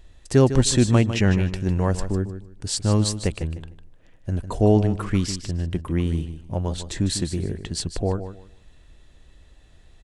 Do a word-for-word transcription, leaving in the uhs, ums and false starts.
Still pursued my journey to the northward, the snows thickened, and the cold increased in a degree almost too severe to support.